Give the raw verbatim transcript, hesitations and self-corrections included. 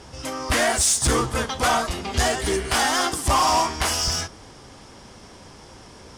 Get stupid but naked and fall.